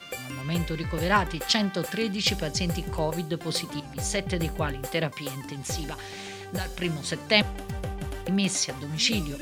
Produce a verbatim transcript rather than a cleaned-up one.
Al momento ricoverati centotredici pazienti Covid positivi, sette dei quali in terapia intensiva. Dal primo settembre rimessi a domicilio